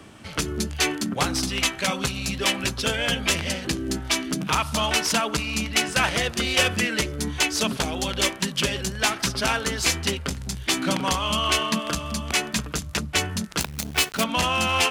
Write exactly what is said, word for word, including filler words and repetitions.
One stick of weed only turn me head. Half ounce of weed is a heavy, heavy lick. So forward up the dreadlocks chalice stick. Come on, come on,